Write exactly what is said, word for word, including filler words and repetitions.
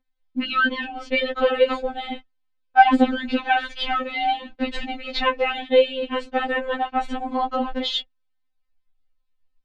میان رفیق کارای خونه فرزانه که وقت کمه بتونیم یه چند دقیقه ای از بدن و نفسمون آگاه بشیم.